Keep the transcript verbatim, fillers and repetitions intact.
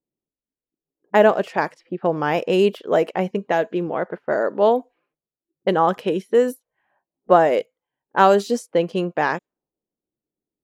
I don't attract people my age. Like, I think that would be more preferable in all cases. But I was just thinking back